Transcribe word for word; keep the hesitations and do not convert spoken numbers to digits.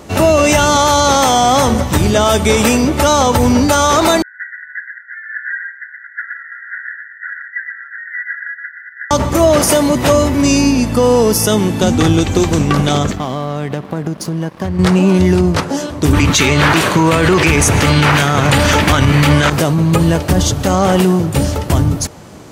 ఇలాగే ఇంకా ఉన్నామం ఆక్రోశముతో మీ కోసం కదులుతూ ఉన్న ఆడపడుచుల కన్నీళ్ళు తుడిచేందుకు అడుగేస్తున్నా, అన్నదమ్ముల కష్టాలు పంచు